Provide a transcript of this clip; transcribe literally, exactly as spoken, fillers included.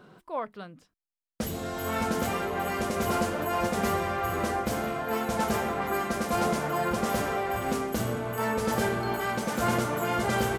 Cortland.